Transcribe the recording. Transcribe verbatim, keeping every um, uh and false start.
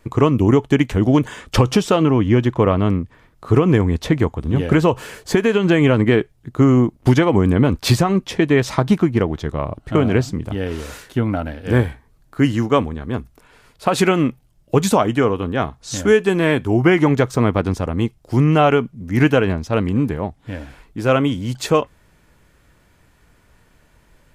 그런 노력들이 결국은 저출산으로 이어질 거라는 그런 내용의 책이었거든요. 예. 그래서 세대전쟁이라는 게 그 부제가 뭐였냐면 지상 최대의 사기극이라고 제가 표현을 아, 했습니다. 예, 예. 기억나네. 예. 네. 그 이유가 뭐냐면 사실은 어디서 아이디어를 얻었냐. 스웨덴의 노벨 경제학상을 받은 사람이 군나르 위르다르라는 사람이 있는데요. 예. 이 사람이 이천